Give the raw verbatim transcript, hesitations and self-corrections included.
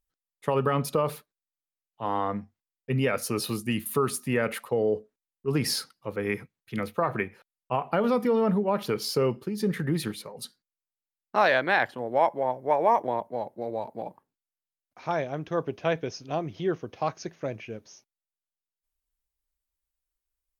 Charlie Brown stuff. Um, and yeah, so this was the first theatrical release of a Peanuts property. Uh, I was not the only one who watched this, so please introduce yourselves. Hi, I'm Max. Wah, wah, wah, wah, wah, wah, wah, wah, wah. Hi, I'm Torpid Typus, and I'm here for Toxic Friendships.